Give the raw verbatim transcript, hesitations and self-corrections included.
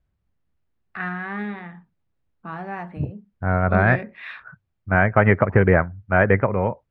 À, hóa ra thế. Ờ, đấy. Ừ. Đấy, coi như cậu trừ điểm. Đấy, đến cậu đố.